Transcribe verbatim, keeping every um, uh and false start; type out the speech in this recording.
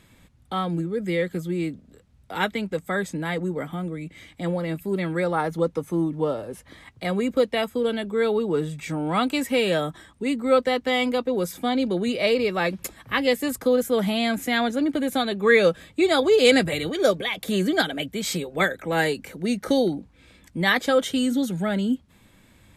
Um, we were there because we, I think the first night we were hungry and wanted food and realized what the food was. And we put that food on the grill. We was drunk as hell. We grilled that thing up. It was funny, but we ate it like, I guess it's cool. This little ham sandwich. Let me put this on the grill. You know, we innovative. We little black kids. We know how to make this shit work. Like, we cool. Nacho cheese was runny.